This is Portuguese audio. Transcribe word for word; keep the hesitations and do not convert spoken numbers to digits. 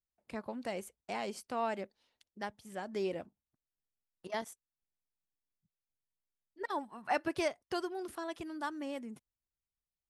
que acontece? É a história da pisadeira. E as... Não, é porque todo mundo fala que não dá medo.